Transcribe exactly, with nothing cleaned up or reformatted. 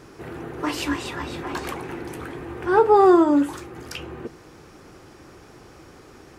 Wash, wash, wash, wash. Bubbles.